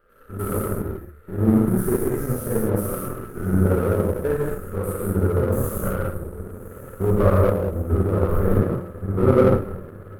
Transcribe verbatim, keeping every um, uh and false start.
Donc c'est essentiellement la tête, parce que le